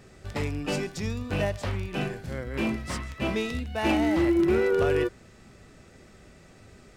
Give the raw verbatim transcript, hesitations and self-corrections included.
Things you do that really hurts me bad, but it